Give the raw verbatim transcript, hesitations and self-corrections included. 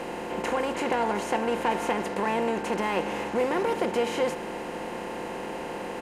twenty-two dollars and seventy-five cents, brand new today. Remember the dishes